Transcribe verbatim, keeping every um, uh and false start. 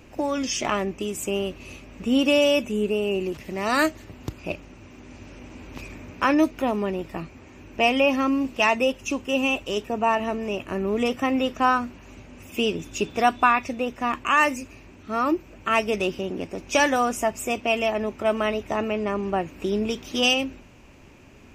बिल्कुल शांति से धीरे धीरे लिखना है। अनुक्रमणिका, पहले हम क्या देख चुके हैं, एक बार हमने अनुलेखन देखा, फिर चित्रपाठ देखा। आज हम आगे देखेंगे। तो चलो सबसे पहले अनुक्रमणिका में नंबर तीन लिखिए।